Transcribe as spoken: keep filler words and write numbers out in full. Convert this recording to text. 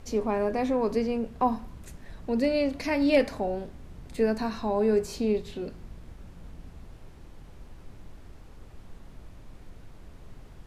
喜欢的，但是我最近哦，我最近看叶童，觉得她好有气质。